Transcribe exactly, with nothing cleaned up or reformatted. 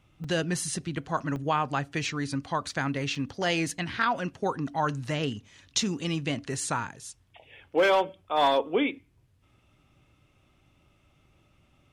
the Mississippi Department of Wildlife, Fisheries, and Parks Foundation plays, and how important are they to an event this size? Well, uh, we